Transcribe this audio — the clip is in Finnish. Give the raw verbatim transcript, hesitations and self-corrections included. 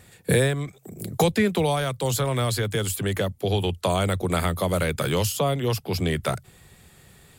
Kotiintuloajat on sellainen asia tietysti, mikä puhututtaa aina, kun nähdään kavereita jossain. Joskus niitä